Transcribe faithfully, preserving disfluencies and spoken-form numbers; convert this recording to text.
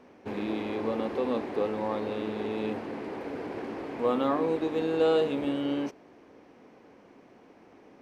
ونتوكل عليه ونعوذ بالله من